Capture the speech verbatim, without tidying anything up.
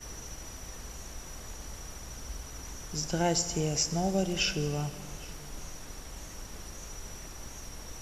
здрасьте я снова решила